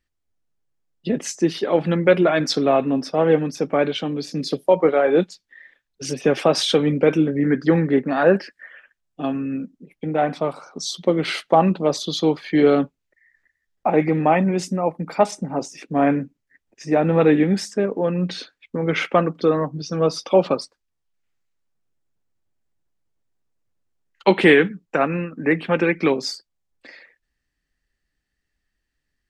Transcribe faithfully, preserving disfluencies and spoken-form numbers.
jetzt dich auf einen Battle einzuladen. Und zwar, wir haben uns ja beide schon ein bisschen so vorbereitet. Das ist ja fast schon wie ein Battle wie mit Jung gegen Alt. Ähm, ich bin da einfach super gespannt, was du so für Allgemeinwissen auf dem Kasten hast. Ich meine, das ist ja nur mal der Jüngste und ich bin mal gespannt, ob du da noch ein bisschen was drauf hast. Okay, dann lege ich mal direkt los.